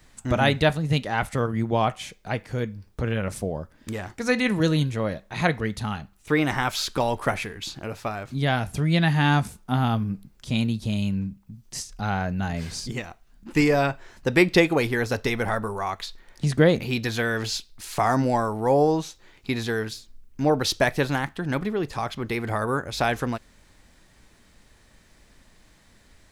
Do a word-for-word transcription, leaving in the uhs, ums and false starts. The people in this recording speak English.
But mm-hmm. I definitely think after a rewatch, I could put it at a four. Yeah. Because I did really enjoy it. I had a great time. Three and a half Skull Crushers out of five. Yeah, three and a half um, candy cane uh, knives. Yeah. The uh, the big takeaway here is that David Harbour rocks. He's great. He deserves far more roles. He deserves more respect as an actor. Nobody really talks about David Harbour aside from like